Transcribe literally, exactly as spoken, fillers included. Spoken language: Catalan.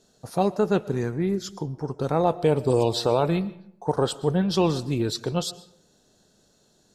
La falta de preavís comportarà la pèrdua del salari corresponents als dies que no